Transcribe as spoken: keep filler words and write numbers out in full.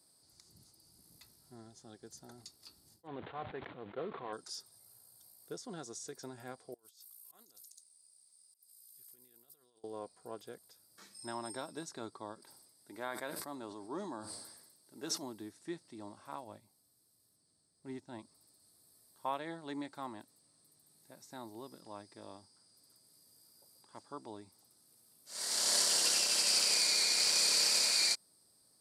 Uh, that's not a good sign. On the topic of go-karts, this one has a six and a half horse Honda. If we need another little uh, project. Now when I got this go-kart, the guy I got it from, there was a rumor that this one would do fifty on the highway. What do you think? Hot air? Leave me a comment. That sounds a little bit like uh, hyperbole.